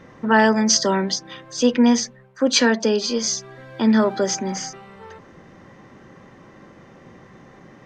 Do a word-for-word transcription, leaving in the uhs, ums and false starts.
violent storms, sickness, food shortages, and hopelessness.